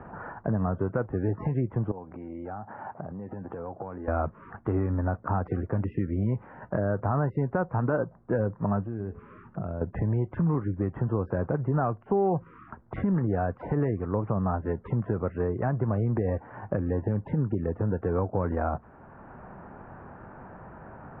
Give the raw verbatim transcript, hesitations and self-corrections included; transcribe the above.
안녕하세요. 답답해 생리 증조기야 내전도 되고 거리야 대유면나 같이 컨디션이 다나신 다 단다 아주 팀이 팀으로 리뷰 증조사야 다 디나초 팀이야 첼레가 로존나제 팀저버에 양디마인데 레전 팀기 레전도 되고 거리야